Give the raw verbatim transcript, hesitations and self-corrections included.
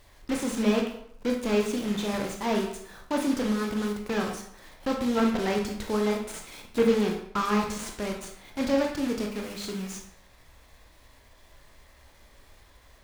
Missus Meg, with Daisy and Joe as aides, was in demand among the girls, helping run belated toilets, giving an eye to spreads, and directing the decorations.